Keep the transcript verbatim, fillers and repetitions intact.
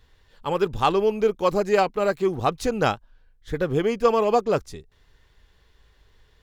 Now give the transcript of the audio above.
আমাদের ভালোমন্দের কথা যে আপনারা কেউ ভাবছেন না, সেটা ভেবেই তো আমার অবাক লাগছে।